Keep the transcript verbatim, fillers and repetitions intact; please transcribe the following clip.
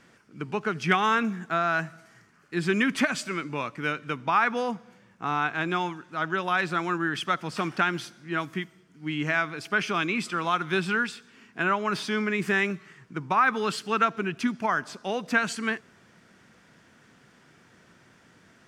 The book of John uh, is a New Testament book. The the Bible, uh, I know, I realize, and I want to be respectful, sometimes, you know, people, we have, especially on Easter, a lot of visitors, and I don't want to assume anything. The Bible is split up into two parts, Old Testament